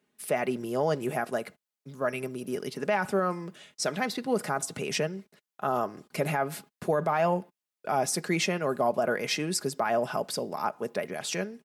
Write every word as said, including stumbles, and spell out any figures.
fatty meal and you have like running immediately to the bathroom. Sometimes people with constipation um, can have poor bile uh, secretion or gallbladder issues because bile helps a lot with digestion.